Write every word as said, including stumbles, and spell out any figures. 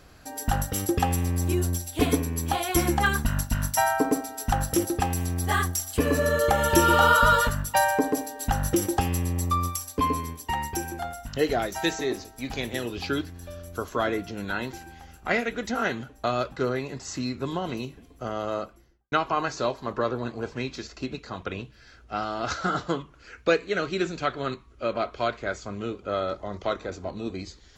You can handle the truth. Hey guys, this is You Can't Handle the Truth for Friday, June ninth. I had a good time uh, going and see The Mummy. Uh, not by myself. My brother went with me just to keep me company. Uh, but, you know, he doesn't talk about, about podcasts on, uh, on podcasts about movies.